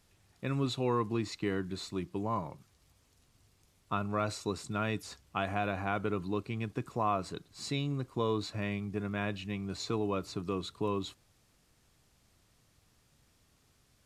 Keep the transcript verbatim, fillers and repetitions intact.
and was horribly scared to sleep alone. On restless nights, I had a habit of looking at the closet, seeing the clothes hanged and imagining the silhouettes of those clothes